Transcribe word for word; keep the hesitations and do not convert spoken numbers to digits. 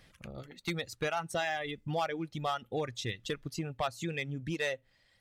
Uh, știi, speranța aia moare ultima în orice, cel puțin în pasiune, în iubire.